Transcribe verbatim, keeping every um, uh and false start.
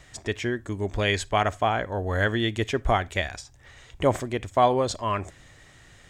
Stitcher, Google Play, Spotify, or wherever you get your podcasts. Don't forget to follow us on